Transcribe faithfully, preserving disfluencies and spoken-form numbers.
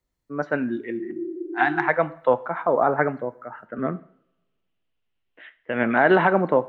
مثلا ال- ال- اقل حاجه متوقعها واعلى حاجه متوقعها. تمام. تمام. اقل حاجه متوقعها